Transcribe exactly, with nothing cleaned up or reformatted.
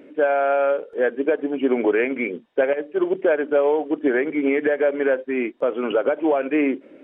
yatingati muchirungu ranking. Saka tiri kutarisawo kuti ranking yedu yakamira sei pazvinhu zvakati wandei